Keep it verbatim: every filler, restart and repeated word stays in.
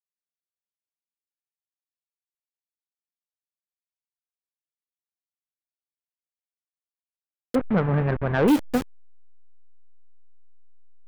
Nos vemos en el Buenavista.